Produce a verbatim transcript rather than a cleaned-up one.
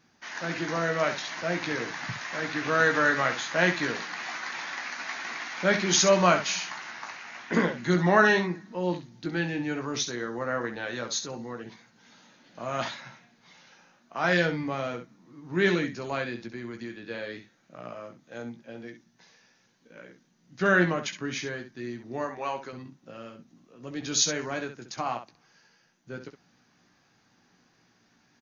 Thank you very much. Thank you. Thank you very, very much. Thank you. Thank you so much. Good morning, Old Dominion University, or what are we now? Yeah, it's still morning. Uh, I am uh, really delighted to be with you today, uh, and, and it, uh, very much appreciate the warm welcome. Uh, let me just say right at the top that the